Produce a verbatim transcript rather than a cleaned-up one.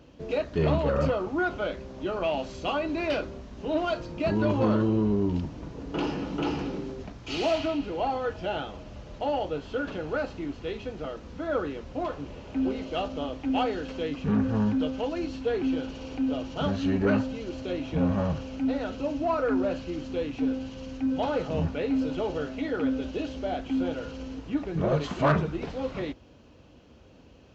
Get going. Terrific. You're all signed in. Let's get to work. Welcome to our town. All the search and rescue stations are very important. We've got the fire station, mm-hmm. the police station, the mountain rescue station, uh-huh. and the water rescue station. My home base is over here at the dispatch center. You can go to each of these locations.